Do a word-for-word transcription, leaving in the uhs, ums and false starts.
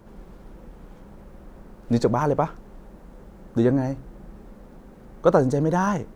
หนีจากบ้านเลยปะหรือยังไงก็ตัดสินใจไม่ได้